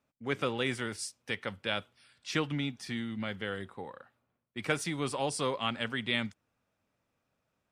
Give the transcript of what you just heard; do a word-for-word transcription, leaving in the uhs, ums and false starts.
with a laser stick of death chilled me to my very core. Because he was also on every damn